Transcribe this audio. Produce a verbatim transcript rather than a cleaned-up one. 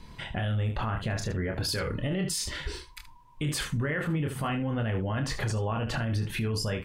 and they podcast every episode. And it's it's rare for me to find one that I want, because a lot of times it feels like